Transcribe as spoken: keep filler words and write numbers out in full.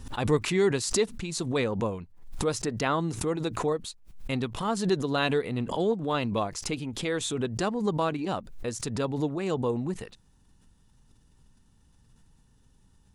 I procured a stiff piece of whalebone, thrust it down the throat of the corpse, and deposited the latter in an old wine box, taking care so to double the body up as to double the whalebone with it.